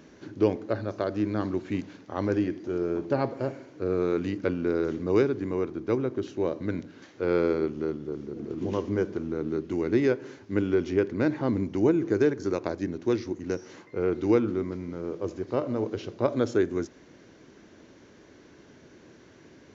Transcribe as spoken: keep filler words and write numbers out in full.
دونك احنا قاعدين نعملوا في عمليه تعبئه للموارد لموارد الدوله، سواء من المنظمات الدوليه، من الجهات المانحه، من الدول كذلك زاد قاعدين نتوجهوا الى دول من اصدقائنا واشقائنا. سيد وزير